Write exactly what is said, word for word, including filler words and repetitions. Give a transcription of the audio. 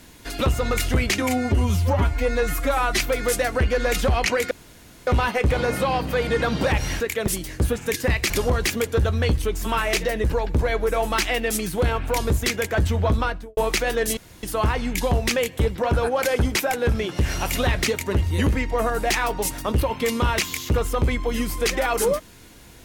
Plus I'm a street dude who's rocking his God's favorite, that regular jawbreaker. My heckler's all faded, I'm back. Sick and be switched to text, the wordsmith of the matrix. My identity broke bread with all my enemies. Where I'm from is either Kachuamatu or felony. So how you gon' make it, brother? What are you telling me? I slap different. You people heard the album. I'm talking my sh**, cause some people used to doubt him.